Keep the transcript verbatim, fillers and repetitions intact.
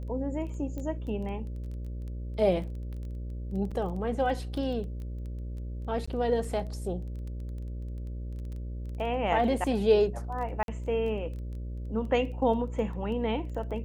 os exercícios aqui, né? É. Então, mas eu acho que eu acho que vai dar certo, sim. É, vai desse jeito. Vai, vai ser... Não tem como ser ruim, né? Só tem